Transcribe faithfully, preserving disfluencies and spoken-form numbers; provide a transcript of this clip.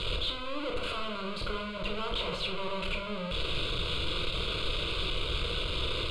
She knew that the fireman was going into Rochester that afternoon.